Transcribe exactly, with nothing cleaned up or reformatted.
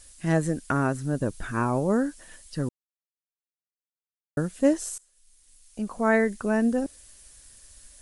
Hasn't Ozma the power to surface? Inquired Glenda.